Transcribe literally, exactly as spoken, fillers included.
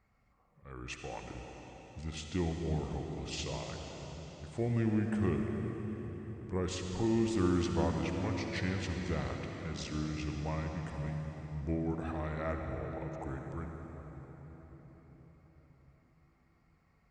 I responded, with a still more hopeless sigh. If only we could. But I suppose there is about as much chance of that as there is of my becoming Lord High Admiral of Great Britain.